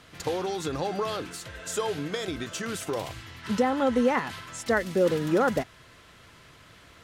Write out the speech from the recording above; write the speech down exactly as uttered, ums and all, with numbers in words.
totals, and home runs. So many to choose from. Download the app. Start building your bet.